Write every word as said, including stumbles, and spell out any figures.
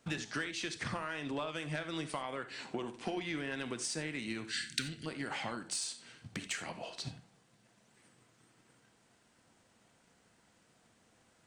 this gracious, kind, loving Heavenly Father would pull you in and would say to you, don't let your hearts be troubled.